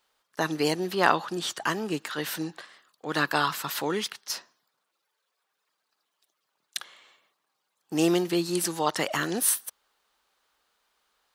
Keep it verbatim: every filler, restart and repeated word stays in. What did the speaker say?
dann werden wir auch nicht angegriffen oder gar verfolgt. Nehmen wir Jesu Worte ernst